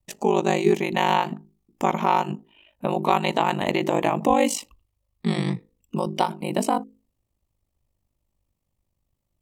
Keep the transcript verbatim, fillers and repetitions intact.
kuuluu jotain jyrinää. Parhaan mukaan niitä aina editoidaan pois, mm. mutta niitä saa